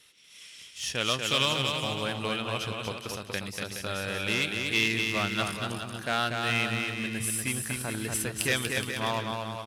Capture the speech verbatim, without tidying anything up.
שלום שלום, אנחנו רואים לא למראה של פודקאסט הטניס הישראלי, ואנחנו כאן מנסים ככה לסכם את הגמר